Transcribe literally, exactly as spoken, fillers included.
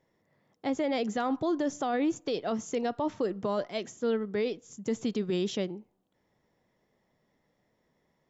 As an example, the sorry state of Singapore football exacerbates the situation